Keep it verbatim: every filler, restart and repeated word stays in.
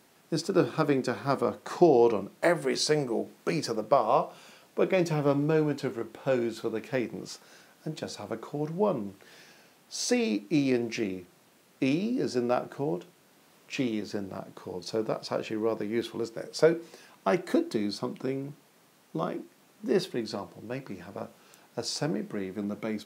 Instead of having to have a chord on every single beat of the bar, we're going to have a moment of repose for the cadence and just have a chord one. C, E and G. E is in that chord, G is in that chord, so that's actually rather useful, isn't it? So I could do something like this, for example, maybe have a, a semibreve in the bass